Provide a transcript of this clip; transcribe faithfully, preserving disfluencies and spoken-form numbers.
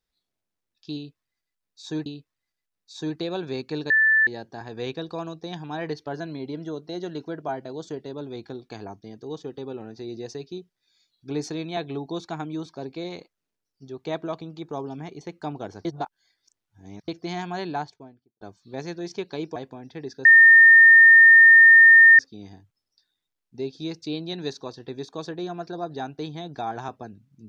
कि suitable vehicle कहा जाता है। व्हीकल कौन होते हैं? हमारे डिस्पर्जन मीडियम जो होते हैं, जो लिक्विड पार्ट है वो सुइटेबल व्हीकल कहलाते हैं, तो वो सुइटेबल होना चाहिए। जैसे कि ग्लिसरीन या ग्लूकोज का हम यूज़ करके जो कैप लॉकिंग की प्रॉब्लम है इसे कम कर सकते हैं। देखते हैं हमारे लास्ट पॉइंट की तरफ। वैसे तो इसके कई पॉइंट है डिस्कस किए हैं। देखिए चेंज इन विस्कोसिटी। विस्कोसिटी का मतलब आप जानते ही हैं गाढ़ापन।